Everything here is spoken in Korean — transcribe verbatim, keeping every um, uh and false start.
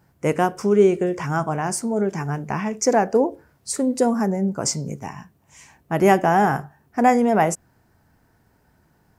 내가 불이익을 당하거나 수모를 당한다 할지라도 순종하는 것입니다. 마리아가 하나님의 말씀